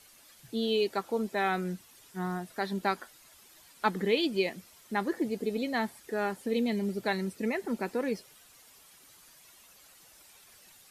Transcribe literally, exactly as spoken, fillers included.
и каком-то, скажем так, апгрейде на выходе привели нас к современным музыкальным инструментам, которые